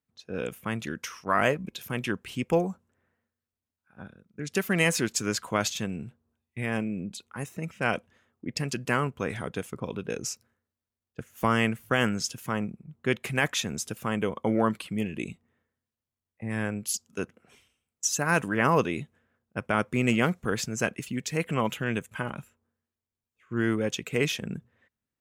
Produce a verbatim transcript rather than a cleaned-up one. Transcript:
to find your tribe, to find your people? Uh, there's different answers to this question, and I think that we tend to downplay how difficult it is to find friends, to find good connections, to find a, a warm community. And the sad reality about being a young person is that if you take an alternative path through education,